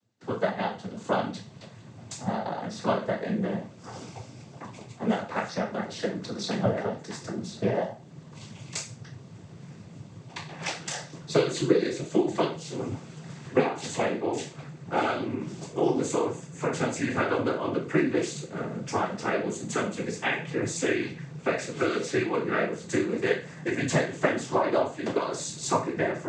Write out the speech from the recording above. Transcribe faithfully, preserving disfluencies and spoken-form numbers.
put that out to the front uh, and slide that in there. And that packs out that shape to the same okay. distance. Yeah. So it's really it's a full function Raptor table. Um, all the sort of functionality you've had on the on the previous uh, Triton tables in terms of its accuracy, flexibility, what you're able to do with it. If you take the fence right off, you've got a socket there for